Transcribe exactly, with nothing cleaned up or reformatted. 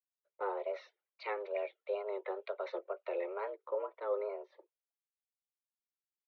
padres, Chandler tiene tanto pasaporte alemán como estadounidense.